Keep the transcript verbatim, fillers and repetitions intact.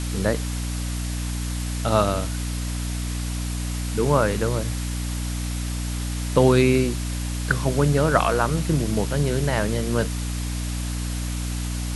Đấy. Ờ. Đúng rồi, đúng rồi. Tôi tôi không có nhớ rõ lắm cái mùa một nó như thế nào nha, nhưng mà